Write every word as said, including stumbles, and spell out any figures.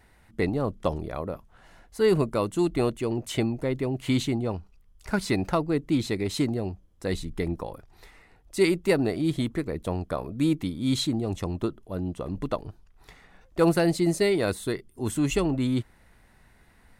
变了动摇了。所以佛教主张将深改中起信仰，确信透过知识的信仰才是坚固的。这一点呢，与西北的宗教理智与信仰冲突完全不同。中山先生也说有思想理